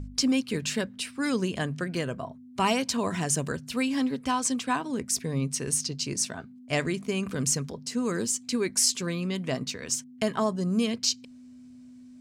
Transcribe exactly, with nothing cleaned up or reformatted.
to make your trip truly unforgettable. Viator has over three hundred thousand travel experiences to choose from. Everything from simple tours to extreme adventures, and all the niche